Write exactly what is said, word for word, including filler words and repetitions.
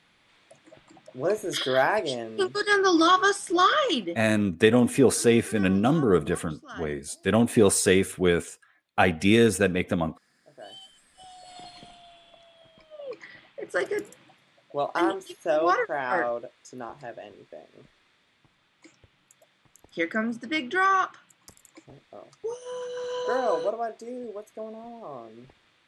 What is this dragon? You go down the lava slide. And they don't feel safe in a number of different ways. They don't feel safe with ideas that make them uncomfortable. Okay. It's like a... Well, I'm so proud to not have anything. Here comes the big drop. Uh-oh. Girl, what do I do? What's going on?